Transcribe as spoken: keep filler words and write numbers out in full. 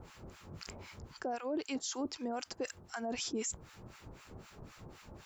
король и шут мёртвый анархист